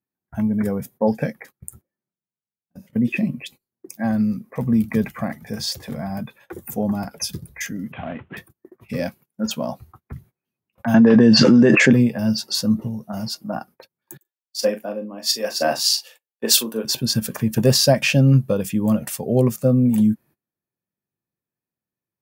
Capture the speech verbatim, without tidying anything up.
I'm going to go with Baltic. That's already changed. And probably good practice to add format true type here as well. And it is literally as simple as that. Save that in my C S S. This will do it specifically for this section, but if you want it for all of them, you